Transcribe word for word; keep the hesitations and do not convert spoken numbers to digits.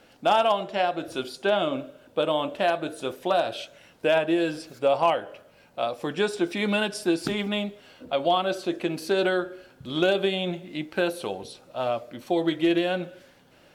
not on tablets of stone, but on tablets of flesh. That is the heart. Uh, for just a few minutes this evening, I want us to consider living epistles. Uh, before we get in,